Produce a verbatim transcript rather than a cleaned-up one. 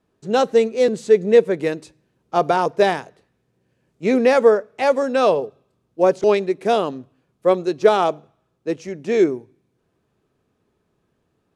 There's nothing insignificant about that. You never ever know what's going to come from the job that you do